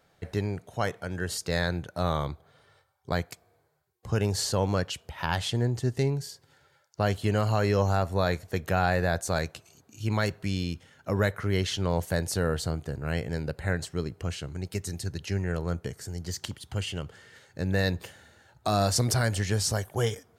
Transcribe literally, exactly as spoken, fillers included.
I didn't quite understand, um, like putting so much passion into things. Like, you know how you'll have like the guy that's like, he might be a recreational fencer or something, right? And then the parents really push him and he gets into the junior Olympics and he just keeps pushing him. And then uh, sometimes you're just like, wait,